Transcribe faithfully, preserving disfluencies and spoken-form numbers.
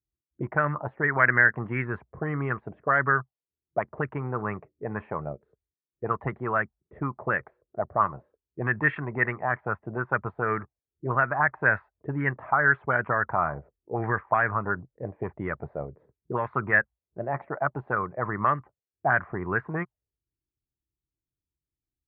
Become a Straight White American Jesus premium subscriber by clicking the link in the show notes. It'll take you like two clicks, I promise. In addition to getting access to this episode, you'll have access to the entire Swag archive, over five hundred fifty episodes. You'll also get an extra episode every month, ad-free listening,